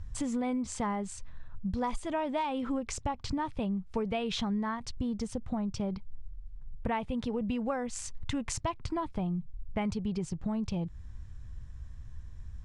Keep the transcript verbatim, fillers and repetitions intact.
Lind says, "Blessed are they who expect nothing, for they shall not be disappointed." But I think it would be worse to expect nothing than to be disappointed.